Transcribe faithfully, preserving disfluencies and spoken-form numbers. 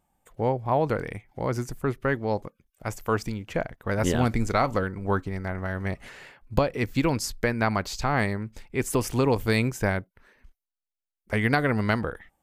Well, how old are they? Well, is this the first break? Well, that's the first thing you check, right? That's yeah. one of the things that I've learned working in that environment. But if you don't spend that much time, it's those little things that that you're not going to remember.